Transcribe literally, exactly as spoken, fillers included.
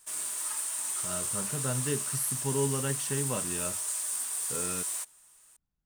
Ha, kanka bende kız sporu olarak şey var ya.